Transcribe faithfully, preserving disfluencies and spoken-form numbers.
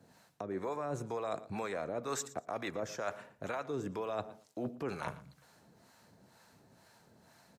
aby vo vás bola moja radosť a aby vaša radosť bola úplná.